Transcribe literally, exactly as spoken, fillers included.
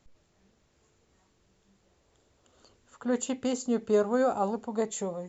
включи песню первую аллы пугачевой